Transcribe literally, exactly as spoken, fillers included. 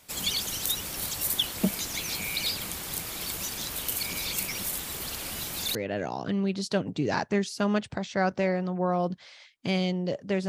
At all. And we just don't do that. There's so much pressure out there in the world, and there's